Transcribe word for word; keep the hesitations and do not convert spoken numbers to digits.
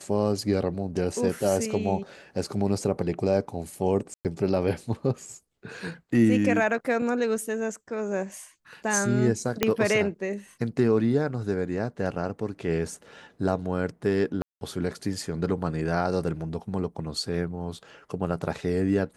Us, Guerra Mundial Uf, Z, es como, sí. es como nuestra película de confort, siempre la vemos. Sí, qué Y raro que a uno le guste esas cosas sí, tan exacto. O sea, diferentes. en teoría nos debería aterrar porque es la muerte, la posible extinción de la humanidad o del mundo como lo conocemos, como la tragedia.